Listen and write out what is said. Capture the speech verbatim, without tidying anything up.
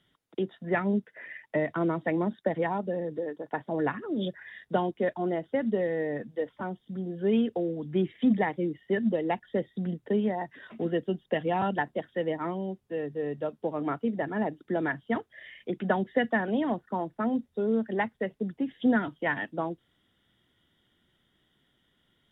étudiantes euh, en enseignement supérieur de, de, de façon large. Donc, euh, on essaie de, de sensibiliser aux défis de la réussite, de l'accessibilité à, aux études supérieures, de la persévérance, de, de, de, pour augmenter évidemment la diplomation. Et puis donc, cette année, on se concentre sur l'accessibilité financière. Donc,